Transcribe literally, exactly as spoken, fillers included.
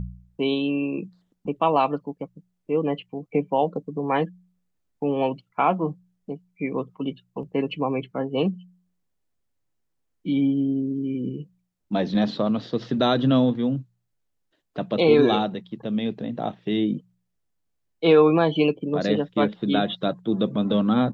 sem, sem palavras com o que aconteceu, né? Tipo, revolta e tudo mais, com o descaso que os políticos estão tendo ultimamente com a gente. E Mas não é só na sua cidade, não, viu? Tá pra todo eu, lado aqui também, o trem tá feio. eu imagino que não seja Parece que só a aqui. cidade tá tudo abandonada.